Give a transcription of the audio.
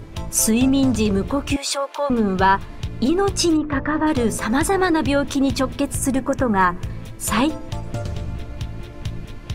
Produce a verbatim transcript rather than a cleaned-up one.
睡眠時無呼吸症候群は命に関わるさまざまな病気に直結することが最